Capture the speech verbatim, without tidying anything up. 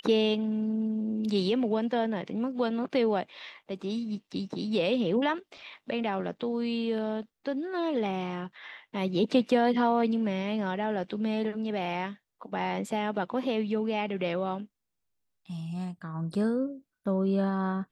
Trang gì á mà quên tên rồi, tỉnh mất quên mất tiêu rồi. Là chỉ chỉ chỉ dễ hiểu lắm. Ban đầu là tôi ờ, tính á là à, dễ chơi chơi thôi, nhưng mà ai ngờ đâu là tôi mê luôn nha bà. Còn bà sao, bà có theo yoga đều đều không? À còn chứ, tôi ờ,